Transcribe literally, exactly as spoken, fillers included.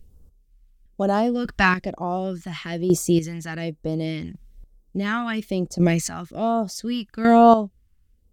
When I look back at all of the heavy seasons that I've been in, now I think to myself, oh, sweet girl,